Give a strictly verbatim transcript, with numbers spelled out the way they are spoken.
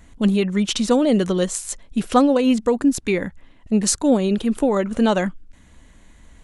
When he had reached his own end of the lists, he flung away his broken spear, and Gascoyne came forward with another.